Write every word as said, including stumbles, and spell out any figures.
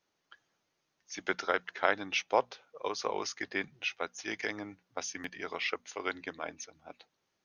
Sie betreibt keinen Sport, außer ausgedehnten Spaziergängen, was sie mit ihrer Schöpferin gemeinsam hat.